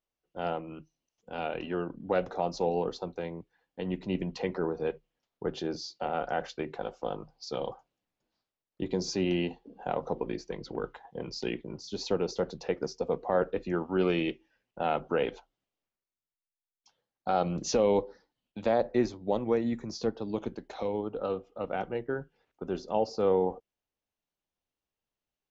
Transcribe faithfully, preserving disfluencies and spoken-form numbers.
um, uh, your web console or something, and you can even tinker with it, which is uh, actually kind of fun. So you can see how a couple of these things work, and so you can just sort of start to take this stuff apart if you're really uh, brave. Um, so that is one way you can start to look at the code of, of AppMaker, but there's also